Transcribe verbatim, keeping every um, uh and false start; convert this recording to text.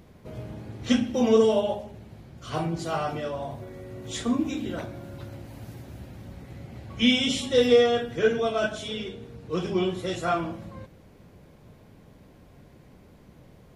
기쁨으로 감사하며 섬기리라. 이 시대의 별과 같이 어두운 세상